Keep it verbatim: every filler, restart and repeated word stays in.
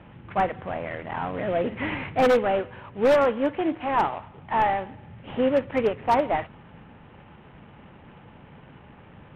quite a player now, really. Anyway, Will, you can tell, uh, he was pretty excited.